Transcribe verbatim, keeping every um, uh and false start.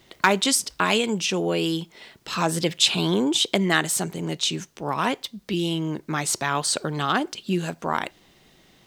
I just, I enjoy positive change, and that is something that you've brought, being my spouse or not, you have brought